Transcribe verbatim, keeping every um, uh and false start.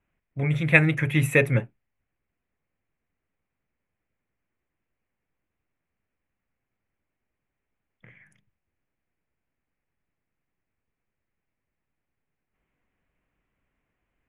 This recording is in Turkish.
Bunun için kendini kötü hissetme.